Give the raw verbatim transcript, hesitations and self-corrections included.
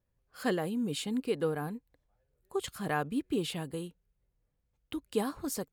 خلائی مشن کے دوران کچھ خرابی پیش آ گئی تو کیا ہو سکتا ہے؟